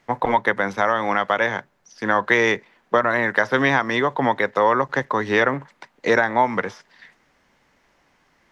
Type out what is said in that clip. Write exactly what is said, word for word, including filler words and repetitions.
como que pensaron en una pareja, sino que, bueno, en el caso de mis amigos, como que todos los que escogieron eran hombres.